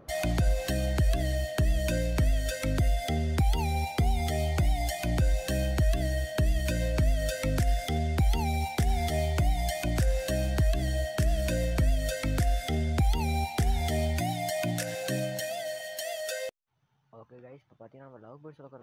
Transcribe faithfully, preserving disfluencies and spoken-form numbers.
Oke guys, tepatnya nama lauk bersama